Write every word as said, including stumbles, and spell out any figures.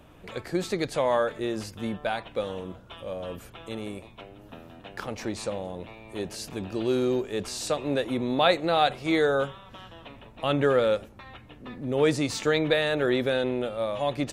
Acoustic guitar is the backbone of any country song. It's the glue. It's something that you might not hear under a noisy string band or even a honky-tonk